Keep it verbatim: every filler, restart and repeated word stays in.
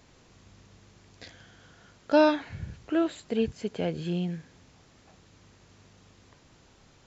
ка плюс тридцать один